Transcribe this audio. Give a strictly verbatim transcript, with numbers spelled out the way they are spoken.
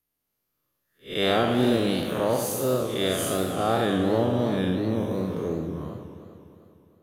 e abile nel cross e a salvare l'uomo nell'uno contro uno.